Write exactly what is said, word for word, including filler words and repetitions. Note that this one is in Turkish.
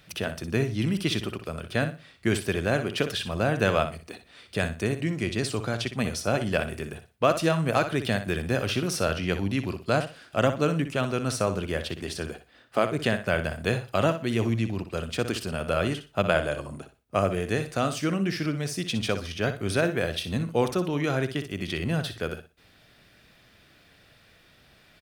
kentinde yirmi kişi tutuklanırken gösteriler ve çatışmalar devam etti. Kentte dün gece sokağa çıkma yasağı ilan edildi. Bat Yam ve Akre kentlerinde aşırı sağcı Yahudi gruplar Arapların dükkanlarına saldırı gerçekleştirdi. Farklı kentlerden de Arap ve Yahudi grupların çatıştığına dair haberler alındı. A B D, tansiyonun düşürülmesi için çalışacak özel bir elçinin Orta Doğu'ya hareket edeceğini açıkladı.